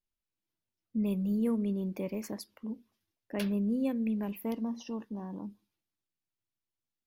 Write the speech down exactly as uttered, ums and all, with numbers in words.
Nenio min interesas plu, kaj neniam mi malfermas ĵurnalon.